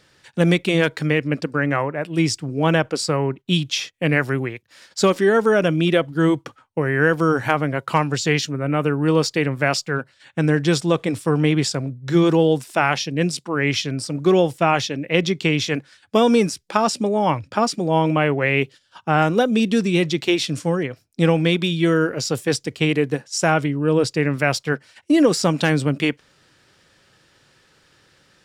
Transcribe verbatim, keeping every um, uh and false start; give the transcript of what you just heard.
And I'm making a commitment to bring out at least one episode each and every week. So if you're ever at a meetup group or you're ever having a conversation with another real estate investor and they're just looking for maybe some good old-fashioned inspiration, some good old-fashioned education, by all means, pass them along. Pass them along my way. Uh, and let me do the education for you. You know, maybe you're a sophisticated, savvy real estate investor. You know, sometimes when people